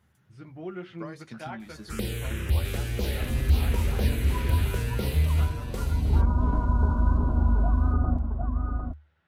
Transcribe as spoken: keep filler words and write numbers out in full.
symbolischen Bryce Betrag dafür.